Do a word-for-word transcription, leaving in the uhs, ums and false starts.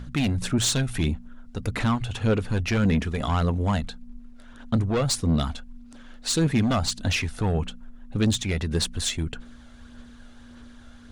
been through Sophie that the Count had heard of her journey to the Isle of Wight. And worse than that, Sophie must, as she thought, have instigated this pursuit.